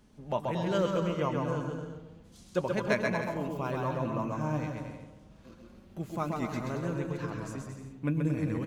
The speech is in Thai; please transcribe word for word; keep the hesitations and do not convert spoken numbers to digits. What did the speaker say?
บอกให้เลิกก็ไม่ยอมเลิกจะบอกให้แต่งงานฟูมไฟร้องห่มร้องไห้กูฟังกี่ครั้งแล้วเรื่องนี้กูถามสิมันเหนื่อยนะเว้ย